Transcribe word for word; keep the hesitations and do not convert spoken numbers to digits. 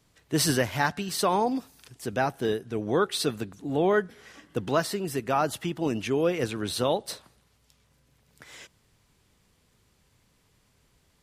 This is a happy psalm. It's about the, the works of the Lord, the blessings that God's people enjoy as a result.